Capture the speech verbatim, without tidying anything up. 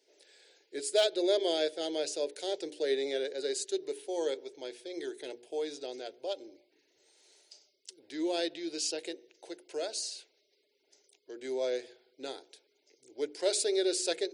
It's that dilemma I found myself contemplating as I stood before it with my finger kind of poised on that button. Do I do the second quick press, or do I not? Would pressing it a second